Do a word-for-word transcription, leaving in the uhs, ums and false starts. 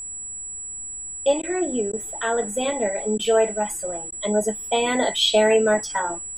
In her youth, Alexander enjoyed wrestling and was a fan of Sherri Martel.